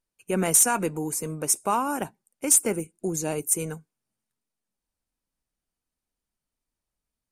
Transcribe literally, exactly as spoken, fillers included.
Ja mēs abi būsim bez pāra, es tevi uzaicinu.